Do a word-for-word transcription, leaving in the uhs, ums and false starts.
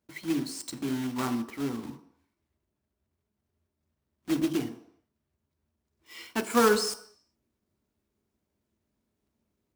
refuse to be run through. You begin. At first,